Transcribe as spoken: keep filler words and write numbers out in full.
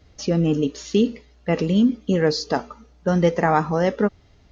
Nació en Leipzig, Berlín y Rostock, donde trabajó de profesor.